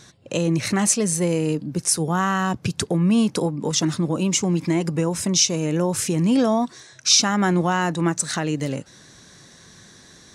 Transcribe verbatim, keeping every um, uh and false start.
נכנס לזה בצורה פתאומית, או, או שאנחנו רואים שהוא מתנהג באופן שלא אופייני לו, שם הנורה האדומה צריכה להידלק.